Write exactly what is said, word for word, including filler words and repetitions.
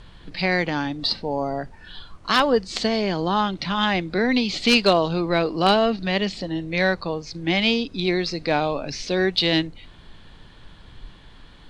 paradigms for, I would say, a long time. Bernie Siegel, who wrote Love, Medicine, and Miracles many years ago, a surgeon